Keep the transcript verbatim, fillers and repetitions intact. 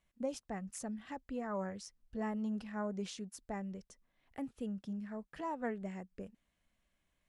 They spent some happy hours planning how they should spend it and thinking how clever they had been.